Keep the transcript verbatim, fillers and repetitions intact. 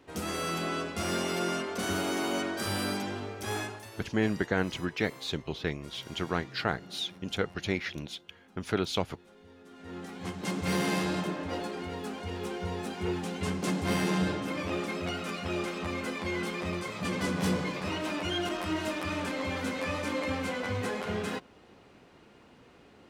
But men began to reject simple things and to write tracts, interpretations, and philosophical